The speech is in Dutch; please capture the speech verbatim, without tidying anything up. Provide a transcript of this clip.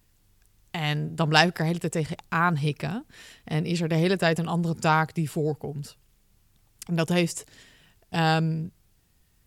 En dan blijf ik er de hele tijd tegen aanhikken. En is er de hele tijd een andere taak die voorkomt. En dat heeft... Um,